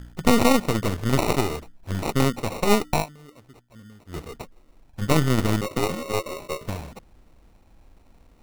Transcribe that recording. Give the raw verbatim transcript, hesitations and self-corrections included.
It is also done in a sword, and serves the whole army of this animal's livers, and those who don't